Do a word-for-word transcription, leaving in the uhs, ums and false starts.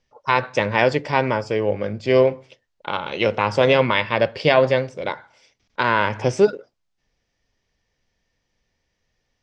他讲还要去看嘛，所以我们就啊、有打算要买他的票这样子啦。啊，可是